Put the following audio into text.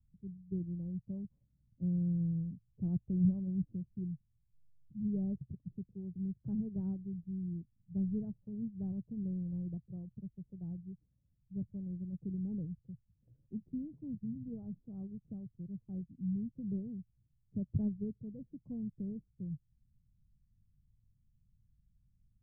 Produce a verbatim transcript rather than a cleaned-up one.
dele, né? Então, é, que ela tem realmente esse viés preconceituoso muito carregado de, das gerações dela também, né? E da própria sociedade japonesa naquele momento. O que, inclusive, eu acho algo que a autora faz muito bem, que é trazer todo esse contexto